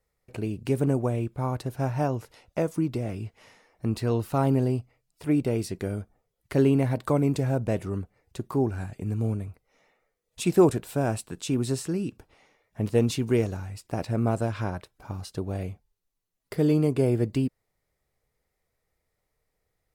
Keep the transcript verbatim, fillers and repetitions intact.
given away part of her health every day, until finally, three days ago, Kalina had gone into her bedroom to call her in the morning. She thought at first that she was asleep, and then she realized that her mother had passed away. Kalina gave a deep